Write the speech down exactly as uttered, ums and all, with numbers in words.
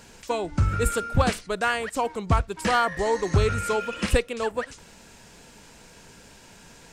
foe. It's a quest, but I ain't talking about the tribe, bro. The wait is over, taking over.